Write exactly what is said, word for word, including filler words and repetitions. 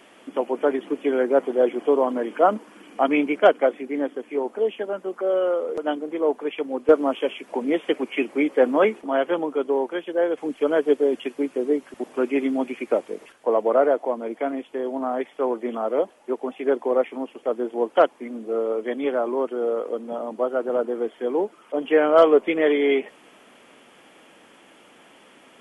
s-au purtat discuțiile legate de ajutorul american. Am indicat că ar fi bine să fie o creșă, pentru că ne-am gândit la o creșă modernă, așa și cum este, cu circuite noi. Mai avem încă două creșe, dar ele funcționează pe circuite vechi cu clădiri modificate. Colaborarea cu americani este una extraordinară. Eu consider că orașul nostru s-a dezvoltat prin venirea lor în baza de la Deveselu. În general, tinerii